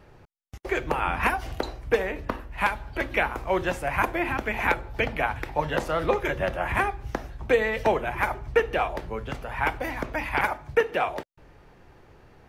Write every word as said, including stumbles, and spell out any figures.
Look at my happy, happy guy. Oh, just a happy, happy, happy guy. Oh, just a look at that, a happy, oh, the happy dog. Oh, just a happy, happy, happy dog.